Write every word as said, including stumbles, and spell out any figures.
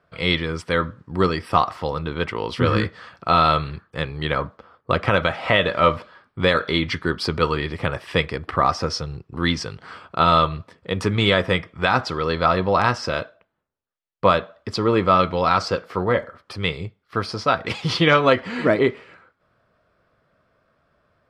ages, they're really thoughtful individuals, really. Mm-hmm. Um, and, you know, like kind of ahead of their age group's ability to kind of think and process and reason. Um, and to me, I think that's a really valuable asset, but it's a really valuable asset for where? To me, for society. You know, like, right. It,